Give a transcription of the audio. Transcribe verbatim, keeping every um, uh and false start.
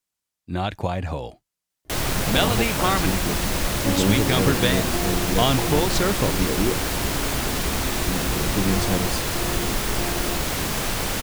Not Quite Whole. Melody Harmony, Sweet Comfort Band, on Full Circle.